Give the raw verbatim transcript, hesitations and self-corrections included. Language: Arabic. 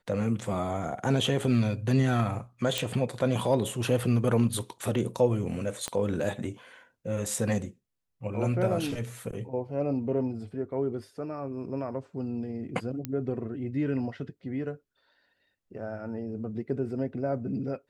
تمام. فانا شايف ان الدنيا ماشيه في نقطه تانية خالص، وشايف ان بيراميدز فريق قوي ومنافس قوي للاهلي آه، السنه دي. ولا هو انت فعلا شايف ايه؟ هو فعلا بيراميدز فريق قوي، بس انا اللي انا اعرفه ان الزمالك بيقدر يدير الماتشات الكبيره. يعني قبل كده الزمالك لعب